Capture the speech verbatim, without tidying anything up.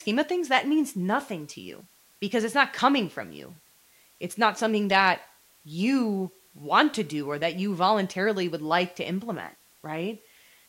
scheme of things, that means nothing to you because it's not coming from you. It's not something that you want to do or that you voluntarily would like to implement, right?